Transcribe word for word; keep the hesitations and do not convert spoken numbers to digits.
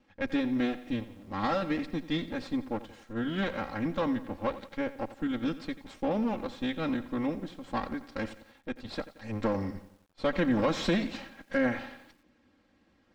at den med en meget væsentlig del af sin portefølje af ejendomme i behold kan opfylde vedtægtens formål og sikre en økonomisk forsvarlig drift af disse ejendomme. Så kan vi jo også se, at